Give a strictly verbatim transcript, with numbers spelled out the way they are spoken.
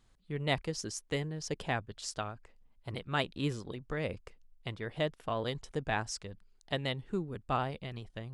Your neck is as thin as a cabbage stalk, and it might easily break, and your head fall into the basket, and then who would buy anything?